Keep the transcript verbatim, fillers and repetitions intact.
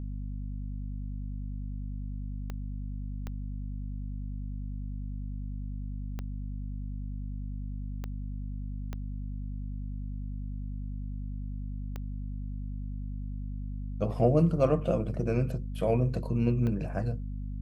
طب هو انت جربت قبل كده ان انت تشعر انت تكون مدمن لحاجة؟